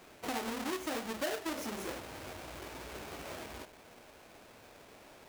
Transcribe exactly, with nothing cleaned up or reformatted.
Following the surgical procedure.